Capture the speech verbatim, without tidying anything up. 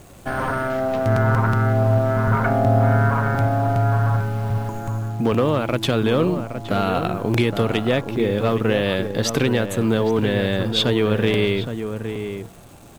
Bueno, arratsaldeon eta ongi etorriak gaur estreinatzen dugun saio berri